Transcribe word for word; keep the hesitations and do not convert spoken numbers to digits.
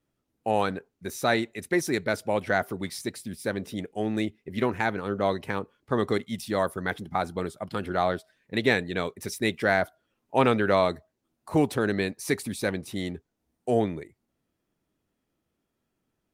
on the site. It's basically a best ball draft for weeks six through seventeen only. If you don't have an Underdog account, promo code E T R for matching deposit bonus up to one hundred dollars. And again, you know, it's a snake draft on Underdog, cool tournament, six through seventeen only.